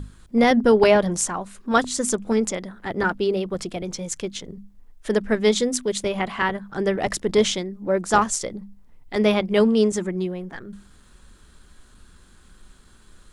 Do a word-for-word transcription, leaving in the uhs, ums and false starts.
Ned bewailed himself, much disappointed at not being able to get into his kitchen, for the provisions which they had had on their expedition were exhausted, and they had no means of renewing them.